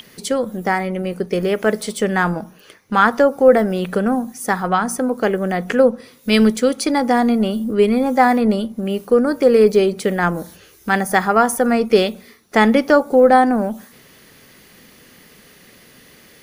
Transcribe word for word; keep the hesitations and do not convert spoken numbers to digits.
దానిని మీకు తెలియపరచుచున్నాము. మాతో కూడా మీకును సహవాసము కలుగునట్లు మేము చూచిన దానిని వినిన దానిని మీకును తెలియజేయుచున్నాము. మన సహవాసమైతే తండ్రితో కూడాను